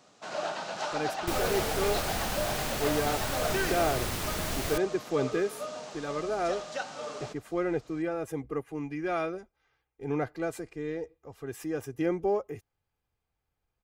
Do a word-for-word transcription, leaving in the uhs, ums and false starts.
Para explicar esto voy a citar diferentes fuentes que la verdad es que fueron estudiadas en profundidad en unas clases que ofrecí hace tiempo.